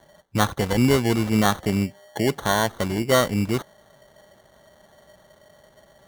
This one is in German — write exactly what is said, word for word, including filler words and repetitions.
Nach der Wende wurde sie nach dem Gothaer Verleger in